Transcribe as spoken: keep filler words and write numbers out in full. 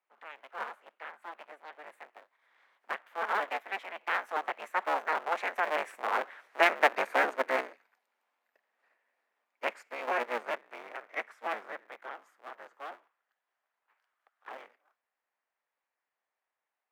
time because it turns out it is not very simple. But for our definition it turns out that if suppose the motions are very small, then the difference between x p y z b and x y z becomes what is called I.